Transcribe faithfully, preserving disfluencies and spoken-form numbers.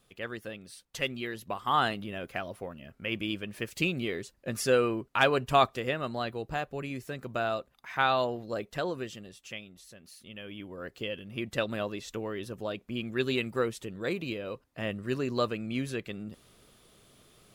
Like everything's ten years behind, you know, California, maybe even fifteen years. And so I would talk to him. I'm like, well, Pap, what do you think about how like television has changed since, you know, you were a kid? And he'd tell me all these stories of like being really engrossed in radio and really loving music and